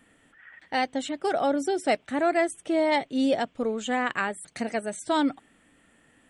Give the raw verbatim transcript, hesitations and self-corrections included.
تشکر آرزو صاحب. قرار است که این پروژه از قرقیزستان